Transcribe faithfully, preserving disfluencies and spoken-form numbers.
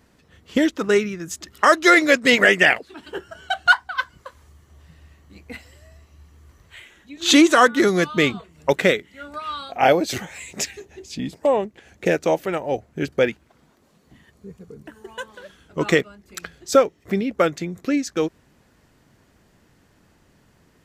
Here's the lady that's arguing with me right now. She's arguing with me. Okay. You're wrong. I was right. She's wrong. Okay, that's all for now. Oh, here's Buddy. You're wrong. Okay. So, if you need bunting, please go